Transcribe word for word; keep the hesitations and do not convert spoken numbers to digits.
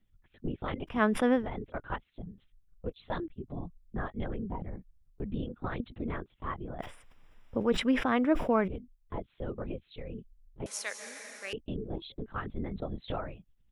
we find accounts of events or customs which some people, not knowing better, would be inclined to pronounce fabulous, but which we find recorded as sober history by certain great English and continental historians.